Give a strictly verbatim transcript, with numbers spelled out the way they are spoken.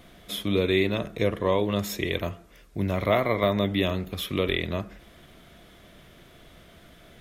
Sulla rena errò una sera, una rara rana bianca sulla rena